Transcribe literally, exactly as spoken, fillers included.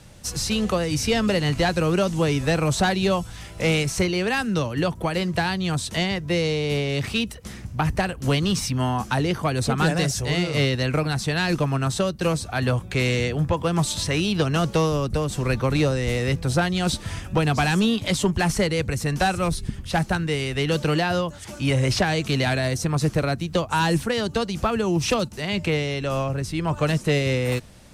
cinco de diciembre en el Teatro Broadway de Rosario, eh, celebrando los cuarenta años eh, de Hit. Va a estar buenísimo, Alejo, a los Qué amantes planazo, eh, eh, del rock nacional como nosotros, a los que un poco hemos seguido, ¿no? Todo, todo su recorrido de, de estos años. Bueno, para mí es un placer eh, presentarlos. Ya están de, del otro lado y desde ya eh, que le agradecemos este ratito a Alfredo Tot y Pablo Bullot, eh, que los recibimos con este...